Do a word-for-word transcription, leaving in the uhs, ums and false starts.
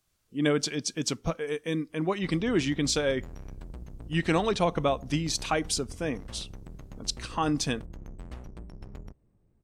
You know, it's it's it's a and and what you can do is you can say you can only talk about these types of things. That's content